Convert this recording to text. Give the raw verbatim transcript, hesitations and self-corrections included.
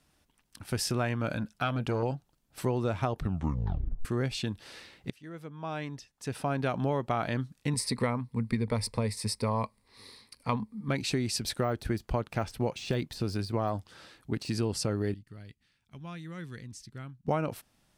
for Selema and Amador for all the help and fruition. If you're of a mind to find out more about him, Instagram would be the best place to start. Um, make sure you subscribe to his podcast, What Shapes Us, as well, which is also really great. And while you're over at Instagram, why not